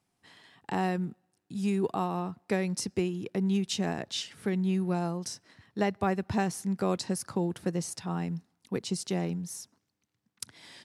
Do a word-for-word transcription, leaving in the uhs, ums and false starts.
Um, you are going to be a new church for a new world, led by the person God has called for this time, which is James.